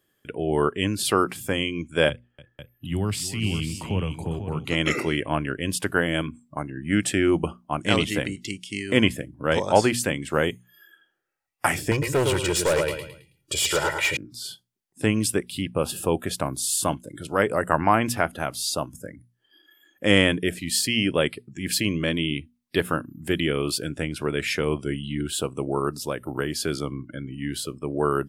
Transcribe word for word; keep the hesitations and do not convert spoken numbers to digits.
or insert thing that you're seeing, quote unquote, organically on your Instagram, on your YouTube, on anything. L G B T Q. Anything, right? Plus. All these things, right? I think, I think those, those are just like, like distractions. Things that keep us focused on something. Because, right, like our minds have to have something. And if you see, like, you've seen many different videos and things where they show the use of the words like racism and the use of the word